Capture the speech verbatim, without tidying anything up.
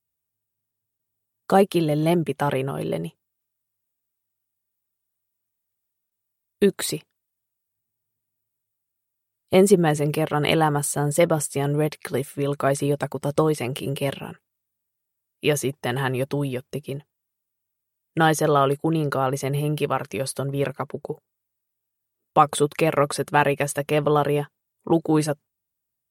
Kaikille lempitarinoilleni. Yksi. Ensimmäisen kerran elämässään Sebastian Radcliffe vilkaisi jotakuta toisenkin kerran. Ja sitten hän jo tuijottikin. Naisella oli kuninkaallisen henkivartioston virkapuku. Paksut kerrokset värikästä kevlaria, lukuisat